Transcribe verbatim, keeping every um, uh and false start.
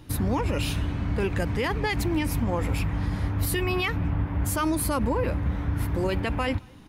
Сможешь? Только ты отдать мне сможешь. Всю меня? Саму собою? Вплоть до пальца.